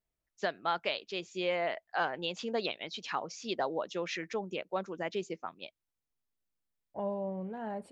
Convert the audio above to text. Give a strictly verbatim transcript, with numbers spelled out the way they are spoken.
怎么给这些呃年轻的演员去调戏的，我就是重点关注在这些方面。哦，那其